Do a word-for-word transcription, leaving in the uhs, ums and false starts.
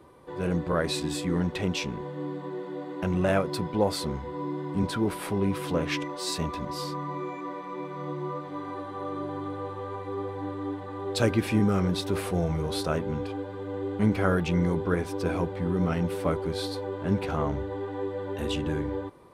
that embraces your intention and allow it to blossom into a fully fleshed sentence. Take a few moments to form your statement, encouraging your breath to help you remain focused and calm as you do.